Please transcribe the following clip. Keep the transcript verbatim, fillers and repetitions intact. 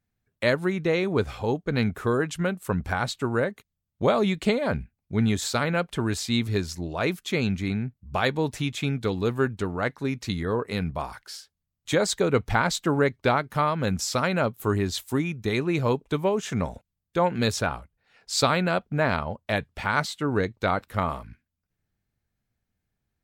every day with hope and encouragement from Pastor Rick? Well, you can when you sign up to receive his life-changing Bible teaching delivered directly to your inbox. Just go to pastor rick dot com and sign up for his free Daily Hope devotional. Don't miss out. Sign up now at pastor rick dot com.